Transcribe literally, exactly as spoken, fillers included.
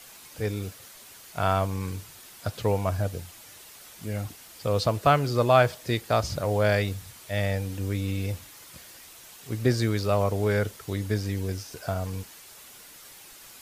till um, a trauma happen. Yeah. So sometimes the life take us away, and we we busy with our work. We busy with um,